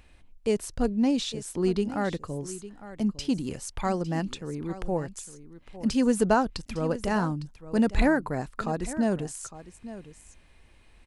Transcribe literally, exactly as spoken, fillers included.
Its pugnacious leading articles and tedious parliamentary reports, and he was about to throw it down when a paragraph caught his notice.